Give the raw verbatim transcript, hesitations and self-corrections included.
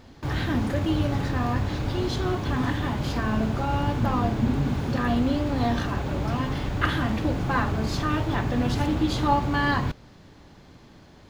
อาหารก็ดีนะคะที่ชอบทั้งอาหารเช้าแล้วก็ตอนไดนิ่งเลยค่ะแบบว่าอาหารถูกปากรสชาติเนี่ยเป็นรสชาติที่พี่ชอบมาก